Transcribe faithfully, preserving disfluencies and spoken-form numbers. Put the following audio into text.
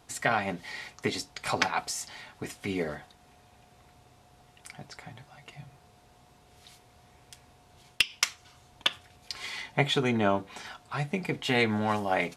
sky, and they just collapse with fear. That's kind of like him. Actually, no. I think of Jay more like